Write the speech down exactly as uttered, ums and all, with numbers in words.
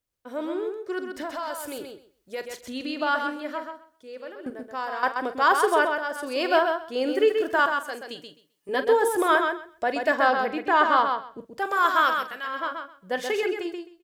अहं क्रुद्धः अस्मि यत् टीवी वाहिन्यः केवलं नकारात्मकासु वार्तासु एव केन्द्रीकृताः सन्ति, न तु अस्मान् परितः घटिताः उत्तमाः घटनाः दर्शयन्ति।